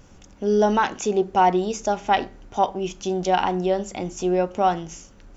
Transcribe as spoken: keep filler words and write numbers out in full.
Lemak Cili Padi Stir Fried Pork with Ginger Onions and Cereal Prawns